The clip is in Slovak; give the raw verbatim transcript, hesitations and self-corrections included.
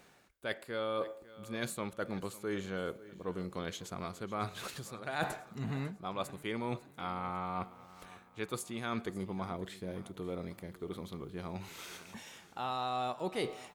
Tak uh, dnes som v takom postoji, že robím konečne sám na seba, čo som rád. Mm-hmm. Mám vlastnú firmu a že to stíham, tak mi pomáha určite aj túto Veronika, ktorú som som dotiahol. Uh, OK,